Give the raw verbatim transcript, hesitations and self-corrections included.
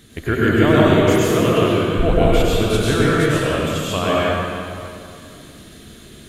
It acknowledges relative importance of its various elements by